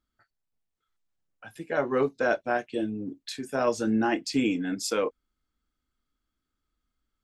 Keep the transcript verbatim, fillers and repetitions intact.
I think I wrote that back in two thousand nineteen. And so